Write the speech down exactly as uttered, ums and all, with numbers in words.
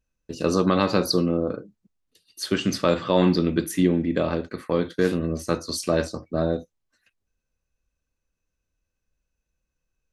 Ich, also man hat halt so eine zwischen zwei Frauen so eine Beziehung, die da halt gefolgt wird und das ist halt so Slice of Life.